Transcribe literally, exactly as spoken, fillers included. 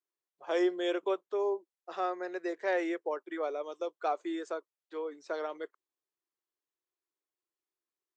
भाई मेरे को तो, हाँ मैंने देखा है ये पॉटरी वाला, मतलब काफी ऐसा जो इंस्टाग्राम में।